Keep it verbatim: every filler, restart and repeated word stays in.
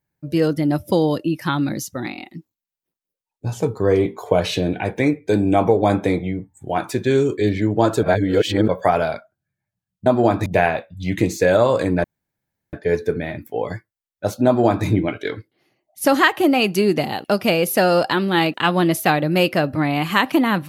building a full e-commerce brand? That's a great question. I think the number one thing you want to do is you want to value your product. Number one thing that you can sell and that there's demand for. That's the number one thing you want to do. So how can they do that? Okay, so I'm like, I want to start a makeup brand. How can I